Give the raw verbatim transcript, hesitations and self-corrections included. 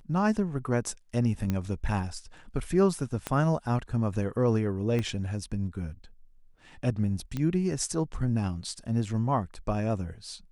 Neither regrets anything of the past, but feels that the final outcome of their earlier relation has been good. Edmund's beauty is still pronounced and is remarked by others.